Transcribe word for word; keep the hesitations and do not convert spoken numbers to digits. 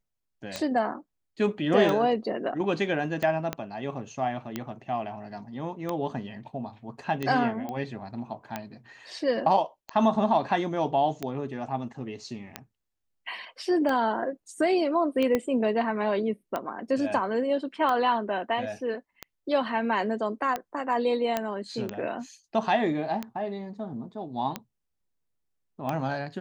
对，是的。就比如我也觉得，如果这个人再加上他本来又很帅又很又很漂亮或者干嘛，因为因为我很颜控嘛，我看这些演员我也喜欢他们好看一点，是、嗯。然后他们很好看又没有包袱，我就会觉得他们特别吸引人。是的，所以孟子义的性格就还蛮有意思的嘛，就是长得又是漂亮的，但是又还蛮那种大大大咧咧的那种性格。都还有一个哎，还有一个人叫什么？叫王王什么来着？